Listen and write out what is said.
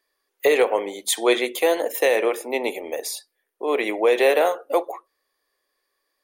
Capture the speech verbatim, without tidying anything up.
Alɣem yettwali kan taɛrurt-nni n gma-s, ur iwala ara akk.